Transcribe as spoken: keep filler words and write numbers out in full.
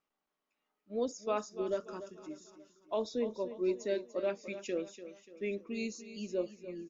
Most fast loader cartridges also incorporated other features to increase ease of use.